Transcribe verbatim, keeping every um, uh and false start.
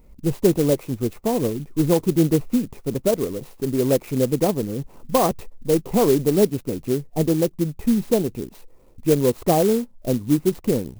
The state elections which followed resulted in defeat for the Federalists in the election of a governor, but they carried the legislature and elected two senators, General Schuyler and Rufus King.